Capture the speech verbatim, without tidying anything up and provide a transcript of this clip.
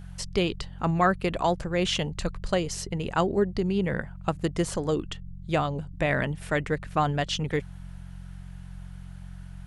state a marked alteration took place in the outward demeanor of the dissolute young Baron Frederick von Metzinger.